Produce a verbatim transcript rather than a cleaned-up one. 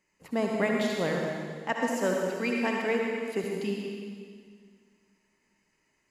Meg Rentschler, episode three hundred fifty.